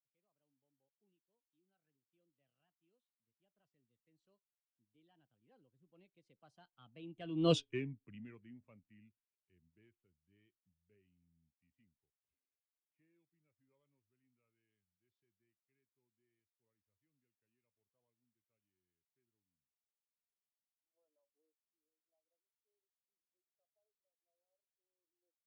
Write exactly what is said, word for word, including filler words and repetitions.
Pero habrá un bombo único y una reducción de ratios, decía, tras el descenso de la natalidad, lo que supone que se pasa a veinte alumnos en primero de infantil en vez de veinticinco. ¿Qué opina Ciudadanos, Belinda, de, de ese decreto de escolarización del que ayer aportaba algún detalle Pedro Urbina? Bueno, pues eh, la verdad es que es incapaz de trasladar todos los